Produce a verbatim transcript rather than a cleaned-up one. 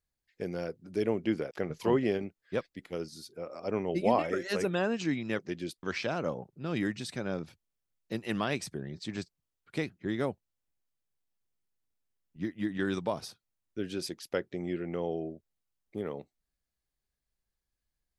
And that they don't do that. Kind of throw you in. Yep. Because uh, I don't know you why. Never, as like, a manager, you never they just overshadow. No, you're just kind of, in, in my experience, you're just, okay, here you go. You're, you're, you're the boss. They're just expecting you to know, you know,